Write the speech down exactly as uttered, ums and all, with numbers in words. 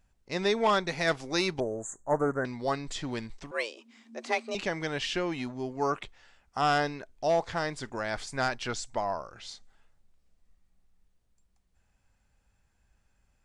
And they wanted to have labels other than one, two, and three. The technique I'm going to show you will work on all kinds of graphs, not just bars.